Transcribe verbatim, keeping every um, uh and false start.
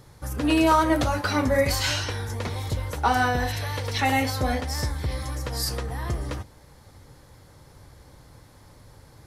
Neon and black Converse, uh, tie-dye sweats,